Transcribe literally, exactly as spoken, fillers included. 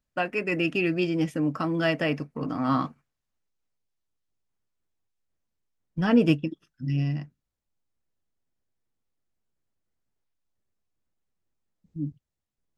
だけでできるビジネスも考えたいところだな。何できますかね。うん